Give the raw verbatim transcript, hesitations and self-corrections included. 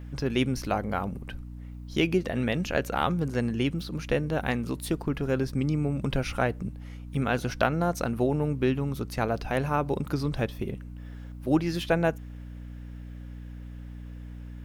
Lebenslagenarmut. Hier gilt ein Mensch als arm, wenn seine Lebensumstände ein soziokulturelles Minimum unterschreiten, ihm also Standards an Wohnung, Bildung, sozialer Teilhabe und Gesundheit fehlen. Wo diese Standards